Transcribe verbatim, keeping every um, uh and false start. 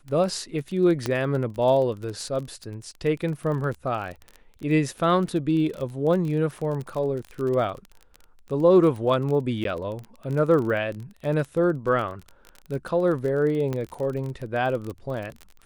Thus, if you examine a ball of this substance taken from her thigh, it is found to be of one uniform color throughout. The load of one will be yellow, another red, and a third brown, the color varying according to that of the plant,